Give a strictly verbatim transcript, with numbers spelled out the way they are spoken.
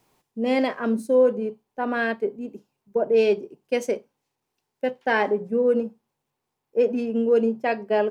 Nene am sodi tamate ɗiɗi boɗeje kese fettaɗe joni e ɗi goni caggal.